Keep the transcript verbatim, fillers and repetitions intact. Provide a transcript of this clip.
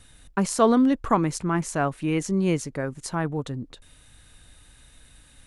I solemnly promised myself years and years ago that I wouldn't.